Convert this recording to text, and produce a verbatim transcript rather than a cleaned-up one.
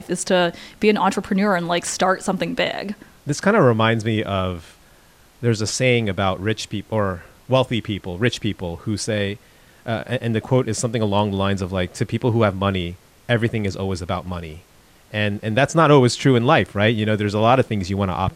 is to be an entrepreneur and like start something big. This kind of reminds me of, there's a saying about rich people or wealthy people, rich people who say, uh, and the quote is something along the lines of like, to people who have money, everything is always about money. And and that's not always true in life, right? You know, there's a lot of things you want to